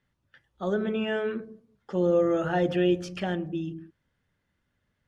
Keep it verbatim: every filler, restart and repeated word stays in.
Aluminum chlorohydrate can be